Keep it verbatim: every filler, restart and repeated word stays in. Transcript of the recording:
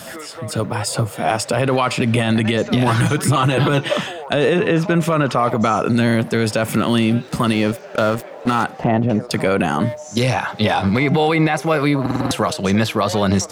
so so fast. I had to watch it again to get yeah. more notes on it, but it, it's been fun to talk about, and there there was definitely plenty of, of not tangents to go down. Yeah, yeah. We well, we that's what we miss Russell. We miss Russell and his